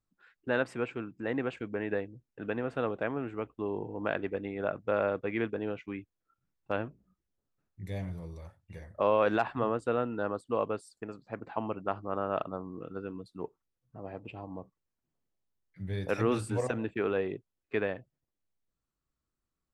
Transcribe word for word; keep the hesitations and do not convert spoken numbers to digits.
تلاقي نفسي بشوي، تلاقيني بشوي البانيه دايما. البانيه مثلا لو بتعمل مش باكله مقلي بانيه، لا ب... بجيب البانيه مشوي. فاهم؟ جامد والله جامد. اه اللحمه مثلا مسلوقه، بس في ناس بتحب تحمر اللحمه، انا لا، انا لازم مسلوق، ما بحبش احمر. بتحب الرز تتمرن؟ السمن فيه قليل كده يعني.